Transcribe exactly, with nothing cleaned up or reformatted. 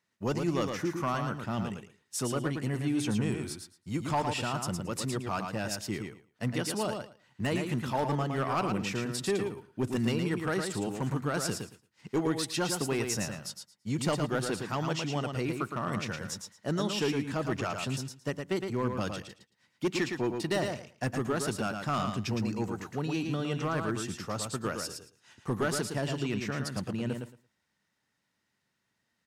Whether you love true crime or comedy, celebrity interviews or news, you call the shots on what's in your podcast queue. And guess what? Now you can call them on your auto insurance too with the Name Your Price tool from Progressive. It works just the way it sounds. You tell Progressive how much you want to pay for car insurance, and they'll show you coverage options that fit your budget. Get your quote today at Progressive dot com to join the over twenty-eight million drivers who trust Progressive. Progressive Casualty Insurance Company and